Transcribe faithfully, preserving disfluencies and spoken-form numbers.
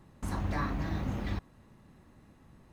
สัปดาห์หน้า